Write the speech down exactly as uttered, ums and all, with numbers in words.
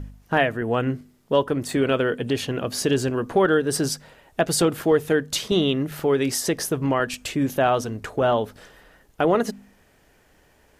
Hi, everyone. Welcome to another edition of Citizen Reporter. This is episode four thirteen for the sixth of March, two thousand twelve. I wanted to